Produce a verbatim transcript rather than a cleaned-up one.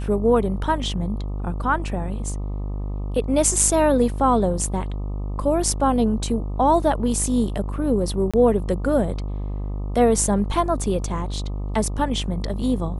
reward and punishment are contraries, it necessarily follows that, corresponding to all that we see accrue as reward of the good, there is some penalty attached as punishment of evil.